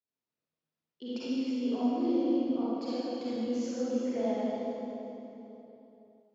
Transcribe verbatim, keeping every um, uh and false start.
It is the only living object to be so declared.